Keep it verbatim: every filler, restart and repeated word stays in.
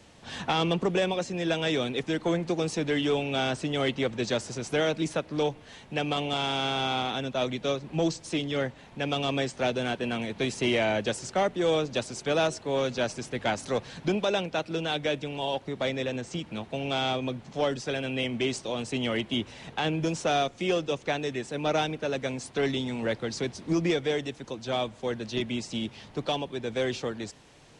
Um, ang problema kasi nila ngayon, if they're going to consider yung uh, seniority of the justices, there are at least tatlo na mga, ano tawag dito, most senior na mga maestrado natin ng ito, si uh, Justice Carpio, Justice Velasco, Justice De Castro. Doon pa lang tatlo na agad yung ma-occupy nila na seat, no? Kung uh, mag-forward sila ng name based on seniority. And doon sa field of candidates, ay marami talagang sterling yung record. So it will be a very difficult job for the J B C to come up with a very short list.